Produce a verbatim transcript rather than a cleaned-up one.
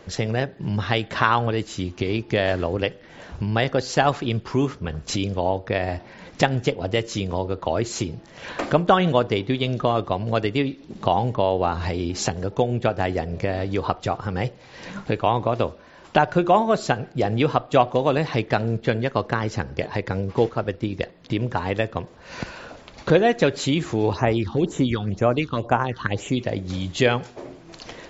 性咧唔係靠我哋自己嘅努力，唔係一個 self-improvement 自我嘅增值或者自我嘅改善。咁當然我哋都應該咁，我哋都講過話係神嘅工作，但係人嘅要合作，係咪？佢講嗰度，但係佢講個神人要合作嗰個咧係更進一個階層嘅，係更高級一啲嘅。點解咧咁？佢咧就似乎係好似用咗呢個加拉太書第二章